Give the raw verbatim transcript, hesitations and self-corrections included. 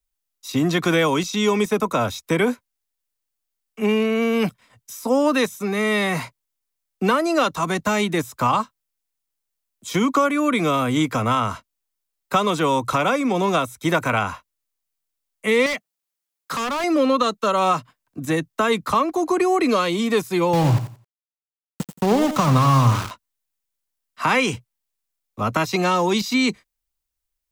新宿で美味しいお店とか知ってる？うーん、そうですね。何が食べたいですか？中華料理がいいかな。彼女、辛いものが好きだから。え、辛いものだったら絶対韓国料理がいいですよ。そうかな。はい。私が美味しい